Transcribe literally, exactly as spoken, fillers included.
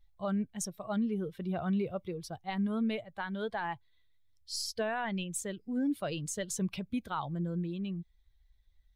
ånd, altså for åndelighed, for de her åndelige oplevelser, er noget med, at der er noget, der er større end en selv, uden for en selv, som kan bidrage med noget mening.